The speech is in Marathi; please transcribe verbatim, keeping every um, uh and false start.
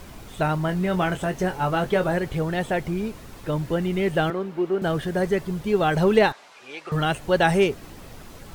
सामान्य माणसाच्या आवाक्याबाहेर ठेवण्यासाठी कंपनीने जाणून बुजून औषधाच्या किमती वाढवल्या हे घृणास्पद आहे.